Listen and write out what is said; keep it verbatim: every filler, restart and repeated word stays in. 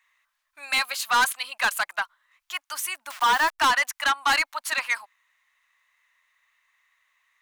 ਮੈਂ ਵਿਸ਼ਵਾਸ ਨਹੀਂ ਕਰ ਸਕਦਾ ਕਿ ਤੁਸੀਂ ਦੁਬਾਰਾ ਕਾਰਜਕ੍ਰਮ ਬਾਰੇ ਪੁੱਛ ਰਹੇ ਹੋ।